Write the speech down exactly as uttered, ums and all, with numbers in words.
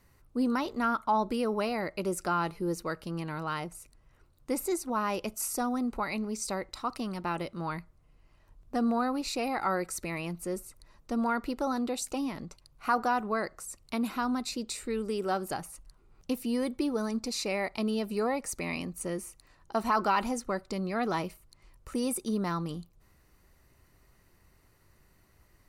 We might not all be aware it is God who is working in our lives. This is why it's so important we start talking about it more. The more we share our experiences, the more people understand how God works and how much He truly loves us. If you would be willing to share any of your experiences of how God has worked in your life, please email me.